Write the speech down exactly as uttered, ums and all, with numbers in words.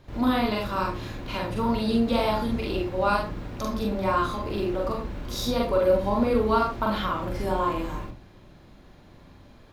ไม่เลยค่ะแถมช่วงนี้ยิ่งแย่ขึ้นไปอีกเพราะว่าต้องกินยาเข้าไปอีกแล้วก็เครียดกว่าเดิมเพราะไม่รู้ว่าปัญหามันคืออะไรค่ะ